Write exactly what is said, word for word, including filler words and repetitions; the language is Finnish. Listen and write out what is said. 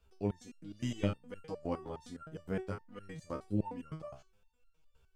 olisi liian vetovoimaisia ja vetä, veisivät huomiota